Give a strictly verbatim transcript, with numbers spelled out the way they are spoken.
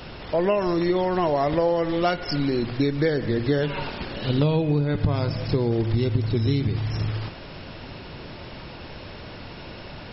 Ọlọ́run yóò ràn wá lọ́wọ́ láti lè gbé bẹ́ẹ̀ gẹ́gẹ́. The Lord will help us to be able to live it.